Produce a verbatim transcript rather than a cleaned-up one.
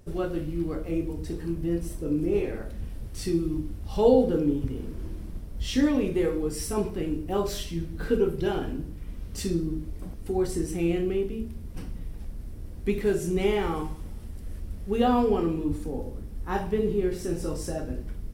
whether you were able to convince the mayor to hold a meeting. Surely there was something else you could have done to force his hand, maybe? Because now we all want to move forward. I've been here since oh seven.